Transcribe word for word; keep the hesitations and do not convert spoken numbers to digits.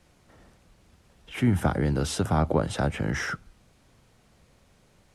郡法院的司法管辖权属